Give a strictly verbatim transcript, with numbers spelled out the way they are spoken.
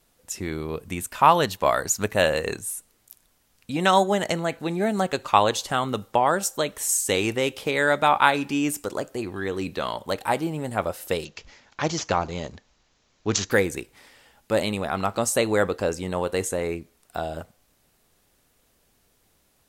to these college bars because, you know, when and like when you're in like a college town, the bars like say they care about I Ds, but like they really don't. Like I didn't even have a fake. I just got in, which is crazy. But anyway, I'm not gonna say where because you know what they say. Uh,